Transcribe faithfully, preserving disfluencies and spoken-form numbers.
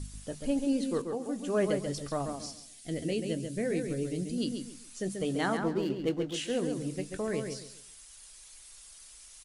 The Pinkies were overjoyed at this promise, and it made them very brave indeed, since they now believed they would surely be victorious.